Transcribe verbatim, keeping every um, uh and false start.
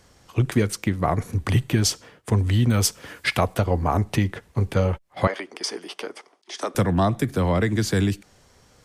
rückwärtsgewandten Blickes von Wien als Stadt der Romantik und der heurigen Geselligkeit. Stadt der Romantik, der heurigen Geselligkeit.